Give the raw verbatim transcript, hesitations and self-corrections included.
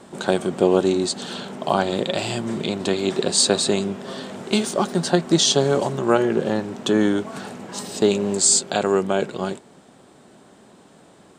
capabilities. I am indeed assessing if I can take this show on the road and do things at a remote like